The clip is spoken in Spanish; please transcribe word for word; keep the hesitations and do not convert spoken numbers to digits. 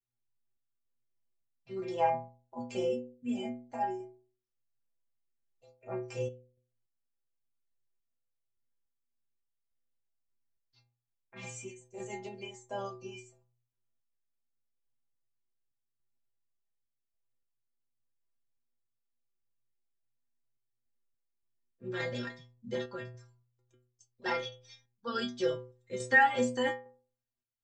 Julián. Ok, bien, está bien. Ok. Así es que ese Julián es todo listo. Vale, vale, de acuerdo. Vale, voy yo. Esta, esta